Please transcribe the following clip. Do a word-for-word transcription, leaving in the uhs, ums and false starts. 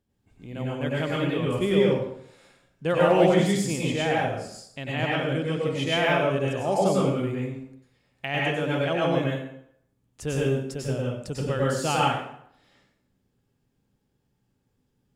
You know, you know when, when they're coming into a field, they're, they're always used to seeing shadows. And, and having a good-looking shadow that is also moving adds another element to, to, to, the, to the bird's sight.